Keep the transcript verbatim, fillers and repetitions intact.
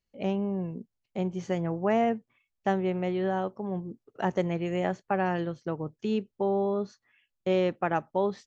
en, en diseño web. También me ha ayudado como a tener ideas para los logotipos, eh, para post